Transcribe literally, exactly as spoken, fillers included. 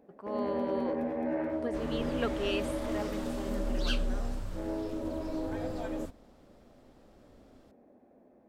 Pues vivir lo que es realmente estar en un terremoto, ¿no?